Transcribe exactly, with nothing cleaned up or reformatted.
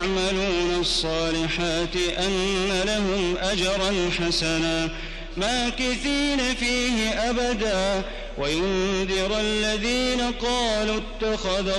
يعملون الصالحات أن لهم أجرا حسنا ماكثين فيه أبدا وينذر الذين قالوا اتخذ